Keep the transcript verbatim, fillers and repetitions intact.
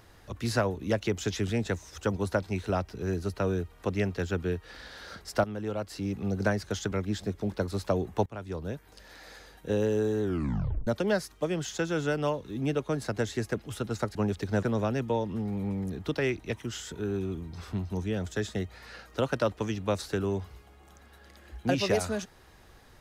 opisał, jakie przedsięwzięcia w ciągu ostatnich lat zostały podjęte, żeby stan melioracji Gdańska w szczebrawicznych punktach został poprawiony. Natomiast powiem szczerze, że no, nie do końca też jestem usatysfakcjonowany w tych nerwowany, bo tutaj, jak już yy, mówiłem wcześniej, trochę ta odpowiedź była w stylu misia. Ale powiedzmy, że...